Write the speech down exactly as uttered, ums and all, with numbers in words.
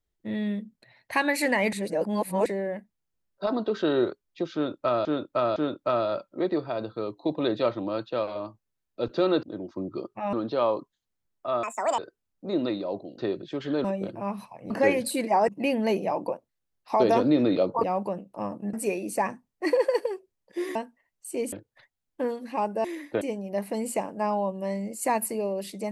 嗯，他们是哪一支的歌风是？他们都是就是呃是呃是呃 Radiohead 和 Coldplay 叫什么叫 alternative 那种风格，那种叫呃所谓的另类摇滚，对，就是那种。可以啊，好，可以去聊另类摇滚。好的，对，叫另类摇滚。摇滚，嗯，了解一下。谢谢。嗯，好的，谢谢你的分享。那我们下次有时间。